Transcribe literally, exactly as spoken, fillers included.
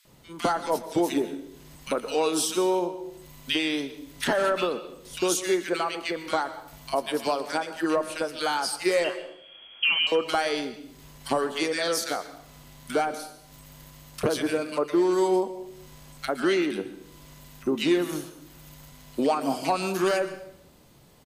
impact of COVID, but also the terrible socio-economic impact of the volcanic eruptions last year, followed by Hurricane Elsa, that President Maduro agreed to give one hundred